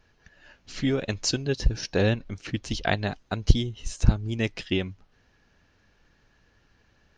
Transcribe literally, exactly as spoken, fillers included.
Für entzündete Stellen empfiehlt sich eine Antihistamine-Creme.